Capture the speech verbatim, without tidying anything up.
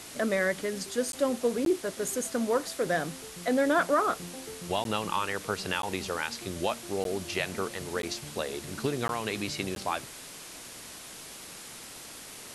Americans just don't believe that the system works for them, and they're not wrong. Well-known on-air personalities are asking what role gender and race played, including our own A B C News Live